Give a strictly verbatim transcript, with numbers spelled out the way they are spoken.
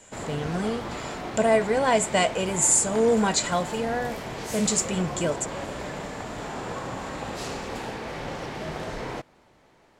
family, but I realized that it is so much healthier than just being guilty.